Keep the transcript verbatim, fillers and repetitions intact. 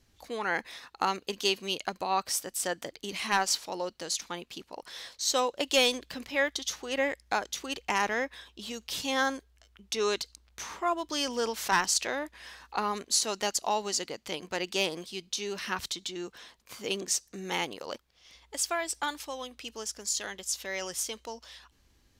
corner, um, it gave me a box that said that it has followed those twenty people. So again, compared to Twitter, uh, TweetAdder, you can do it probably a little faster, um, so that's always a good thing. But again, you do have to do things manually. As far as unfollowing people is concerned, it's fairly simple.